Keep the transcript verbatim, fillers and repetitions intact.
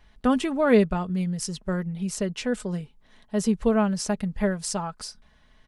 "Don't you worry about me, Missus Burden," he said cheerfully, as he put on a second pair of socks.